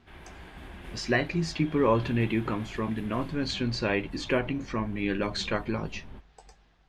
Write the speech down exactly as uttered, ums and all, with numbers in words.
A slightly steeper alternative comes from the northwestern side starting from near Lockstock Lodge.